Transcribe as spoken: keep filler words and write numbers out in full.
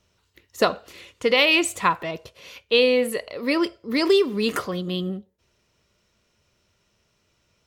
So today's topic is really, really reclaiming